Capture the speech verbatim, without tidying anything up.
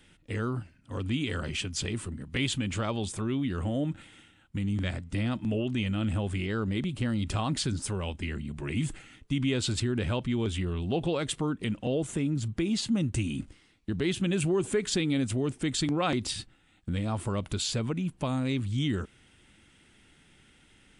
Air, or the air, I should say, from your basement travels through your home, meaning that damp, moldy, and unhealthy air may be carrying toxins throughout the air you breathe. D B S is here to help you as your local expert in all things basement-y. Your basement is worth fixing, and it's worth fixing right, and they offer up to seventy-five years.